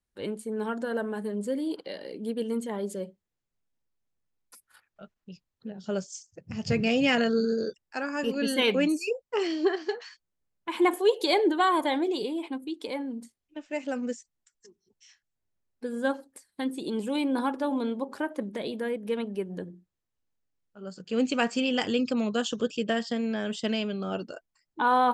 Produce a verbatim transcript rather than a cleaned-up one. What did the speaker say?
انتي النهارده لما تنزلي آه، جيبي اللي انتي عايزاه. اوكي، لا خلاص هتشجعيني على ال... اروح اقول الفساد. ويندي. احنا في ويك اند بقى، هتعملي ايه؟ احنا في ويك اند انا في رحله انبسط. بالظبط. فانتي انجوي النهارده، ومن بكره تبدأي دايت جامد جدا. خلاص اوكي، وانتي بعتيلي لا لينك موضوع شبوتلي ده عشان أنا مش هنام النهارده. اه